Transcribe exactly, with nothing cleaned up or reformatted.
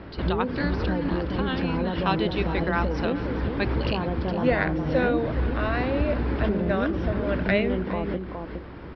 to doctors during that time? How did you figure out so quickly? Yeah, so I am not someone, I am